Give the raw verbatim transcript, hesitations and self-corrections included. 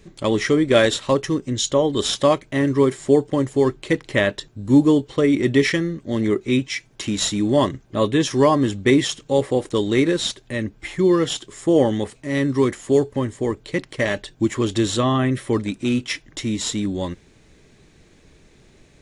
I will show you guys how to install the stock Android four point four KitKat Google Play Edition on your H T C One. Now this ROM is based off of the latest and purest form of Android four point four KitKat, which was designed for the H T C One.